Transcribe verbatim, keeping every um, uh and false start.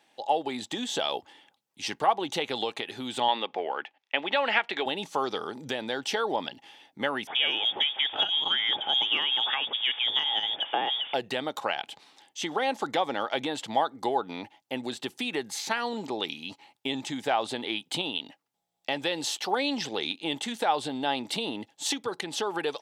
always do so, you should probably take a look at who's on the board. And we don't have to go any further than their chairwoman, Mary, a Democrat. She ran for governor against Mark Gordon and was defeated soundly in two thousand eighteen. And then, strangely, in two thousand nineteen, super conservative